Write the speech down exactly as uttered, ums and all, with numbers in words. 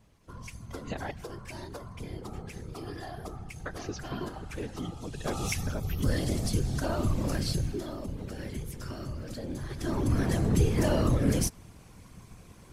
Der einfache Praxispsychopädie und Ergotherapie.